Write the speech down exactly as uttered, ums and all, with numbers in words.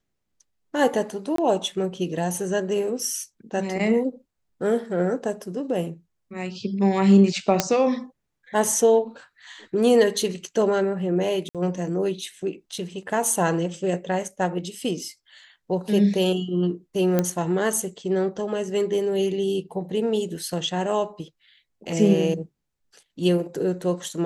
Ah, tá tudo ótimo aqui, graças a Deus. Tá É, tudo. Aham, tá tudo bem. ai, que bom. A rinite passou? Passou. Menina, eu tive que tomar meu remédio ontem à noite, fui, tive que caçar, né? Fui atrás, estava difícil. Porque Hum, tem, tem umas farmácias que não estão mais vendendo ele comprimido, só xarope. sim. E eu, eu tô acostumada